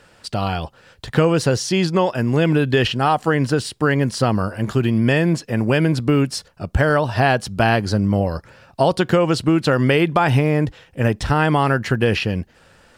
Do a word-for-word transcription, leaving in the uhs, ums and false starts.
style. Tecovas has seasonal and limited edition offerings this spring and summer, including men's and women's boots, apparel, hats, bags, and more. All Tecovas boots are made by hand in a time-honored tradition.